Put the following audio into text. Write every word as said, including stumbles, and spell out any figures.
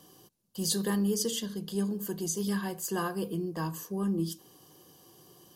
Die sudanesische Regierung wird die Sicherheitslage in Darfur nicht